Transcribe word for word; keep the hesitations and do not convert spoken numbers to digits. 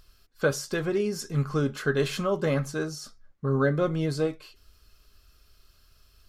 Festivities include traditional dances, marimba music,